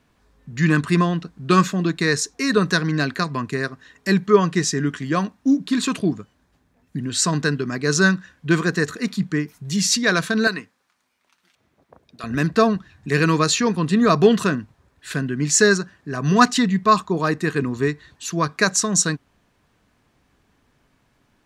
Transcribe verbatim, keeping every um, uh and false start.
D'une imprimante, d'un fond de caisse et d'un terminal carte bancaire, elle peut encaisser le client où qu'il se trouve. Une centaine de magasins devraient être équipés d'ici à la fin de l'année. Dans le même temps, les rénovations continuent à bon train. Fin deux mille seize, la moitié du parc aura été rénové, soit quatre cent cinquante.